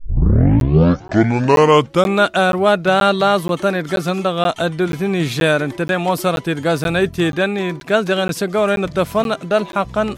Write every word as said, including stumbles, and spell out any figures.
تن أروادا لاز وطن إتقاسن دغا أدلتني جار انت دي موسرة إتقاسن ايتي داني إتقاس دغا نسقور إن الدفن دال حقا